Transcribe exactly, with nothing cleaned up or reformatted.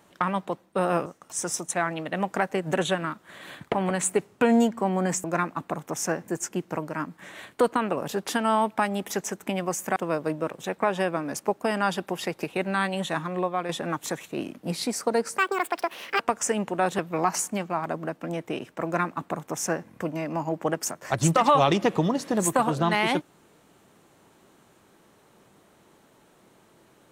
ANO pod, se sociálními demokraty, držena komunisty, plní komunist program a proto se etický program. To tam bylo řečeno, paní předsedkyně Vostrátové výboru řekla, že je velmi spokojená, že po všech těch jednáních, že handlovali, že napřed chtějí nižší schodek státního rozpočtu a pak se jim podaří, že vlastně vláda bude plnit jejich program a proto se pod něj mohou podepsat. A tím teď chválíte komunisty nebo to znám, ne, že...